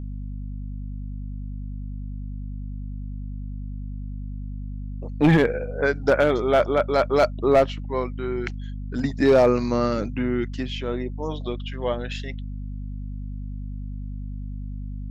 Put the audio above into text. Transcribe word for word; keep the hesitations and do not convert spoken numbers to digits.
Là, là, là, là, là, tu parles de littéralement de questions-réponses, donc tu vois un chien